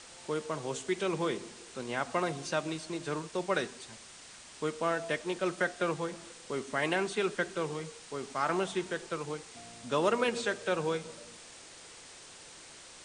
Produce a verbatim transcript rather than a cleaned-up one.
કોઈ પણ હોસ્પિટલ હોય તો ત્યાં પણ હિસાબનીસની જરૂર તો પડે જ છે. કોઈ પણ ટેકનિકલ ફેક્ટર હોય, કોઈ ફાઇનાન્શિયલ ફેક્ટર હોય, કોઈ ફાર્મસી ફેક્ટર હોય, ગવર્મેન્ટ સેક્ટર હોય,